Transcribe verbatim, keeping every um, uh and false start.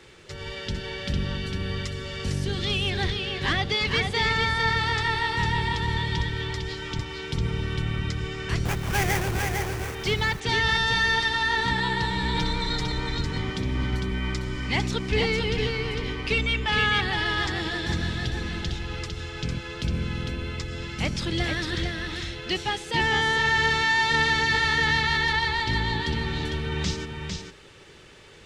Sourire à des visages, du matin, n'être plus qu'une image, être là, de passage,